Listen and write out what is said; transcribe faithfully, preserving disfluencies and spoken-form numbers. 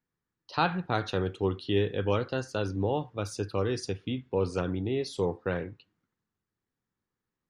طرح پرچم ترکیه عبارت است از ماه و ستاره سفید با زمینه سرخ رنگ.